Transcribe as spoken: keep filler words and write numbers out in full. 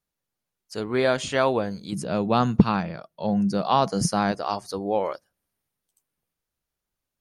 The real Shelven is a vampire on the other side of the world.